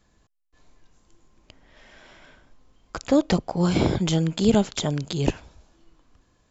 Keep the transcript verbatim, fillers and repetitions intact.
кто такой джангиров джангир